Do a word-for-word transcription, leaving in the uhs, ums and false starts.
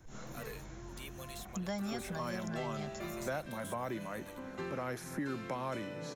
Да нет, наверное, нет. That my body might, but I fear bodies.